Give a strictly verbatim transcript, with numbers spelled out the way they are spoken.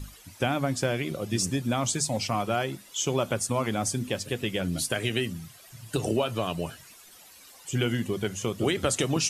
temps avant que ça arrive, a décidé de lancer son chandail sur la patinoire et lancer une casquette également. C'est arrivé droit devant moi. Tu l'as vu, toi? T'as vu ça? Toi? Oui, parce que moi, je